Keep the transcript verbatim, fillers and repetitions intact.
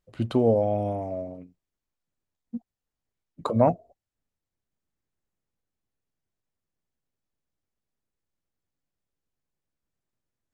Plutôt en... Comment?